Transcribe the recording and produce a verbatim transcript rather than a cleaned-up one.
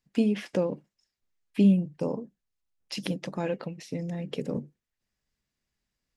ビーフとビーンとチキンとかあるかもしれないけど、